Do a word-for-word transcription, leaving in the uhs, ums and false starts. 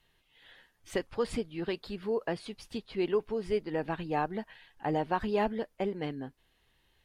Cette procédure équivaut à substituer l'opposé de la variable à la variable elle-même.